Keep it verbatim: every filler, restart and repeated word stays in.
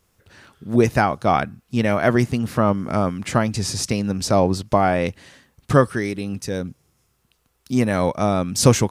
without God. You know, everything from um, trying to sustain themselves by procreating to, you know, um, social